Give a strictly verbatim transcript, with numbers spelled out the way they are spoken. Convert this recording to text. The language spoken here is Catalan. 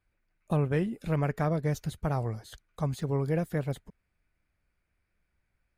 El vell remarcava aquestes paraules, com si volguera fer respondre.